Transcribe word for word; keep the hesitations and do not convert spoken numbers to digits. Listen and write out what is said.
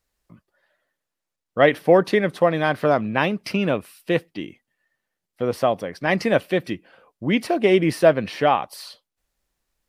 Right? fourteen of twenty-nine for them. nineteen of fifty for the Celtics. nineteen of fifty. We took eighty-seven shots